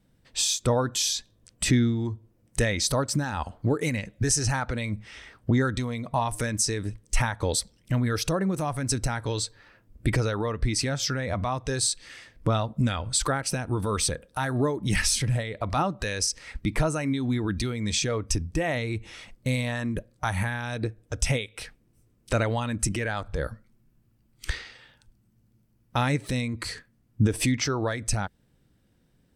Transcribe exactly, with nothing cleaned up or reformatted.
starts today, starts now. We're in it. This is happening. We are doing offensive tackles, and we are starting with offensive tackles because I wrote a piece yesterday about this. Well, no, scratch that, reverse it. I wrote yesterday about this because I knew we were doing the show today, and I had a take that I wanted to get out there. I think the future right tackle